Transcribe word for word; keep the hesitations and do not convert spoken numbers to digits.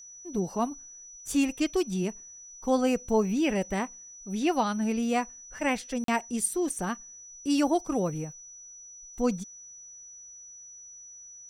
Духом тільки тоді, коли повірите в Євангеліє хрещення Ісуса і Його крові. Подія